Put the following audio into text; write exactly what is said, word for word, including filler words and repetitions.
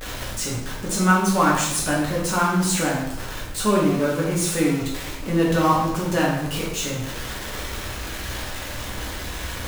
That a man's wife should spend her time and strength toiling over his food in a dark little den in the kitchen.